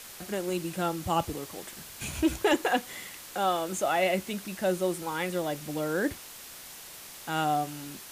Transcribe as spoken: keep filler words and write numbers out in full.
definitely become popular culture. um, so I, I think because those lines are like blurred, um,